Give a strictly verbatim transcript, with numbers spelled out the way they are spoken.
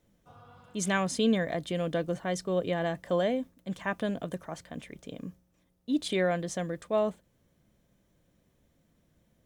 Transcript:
He's now a senior at Juneau Douglas High School Yara Calais and captain of the cross-country team. Each year on December twelfth,